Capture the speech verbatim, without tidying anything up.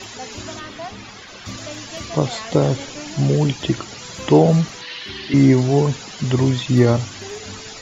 Поставь мультик Том и его друзья.